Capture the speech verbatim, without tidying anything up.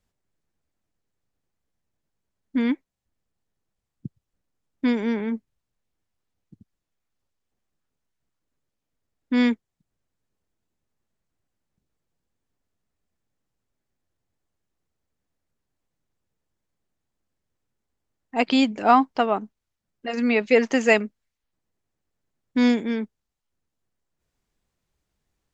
مم. مم. مم. مم. اكيد اه طبعا. لازم يبقى في التزام. مم. مم.